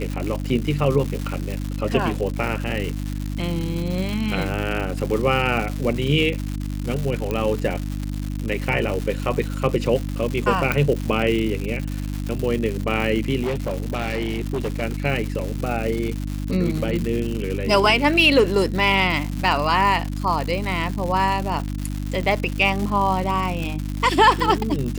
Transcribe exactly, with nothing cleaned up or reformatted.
แข่งขันหรอกทีมที่เข้าร่วมแข่งขันเนี่ยเขาจะมีโควต้าให้อ่าสมมติว่าวันนี้นักมวยของเราจากในค่ายเราไปเข้าไปเข้าไปชกเขามีโควต้าให้หกใบอย่างเงี้ยนักมวยหนึ่งใบพี่เลี้ยงสองใบผู้จัดการค่ายอีกสองใบอีกใบหนึ่งหรืออะไรเดี๋ยวไว้ถ้ามีหลุดหลุดมาแบบว่าขอด้วยนะเพราะว่าแบบจะได้ไปแกล้งพ่อได้ไง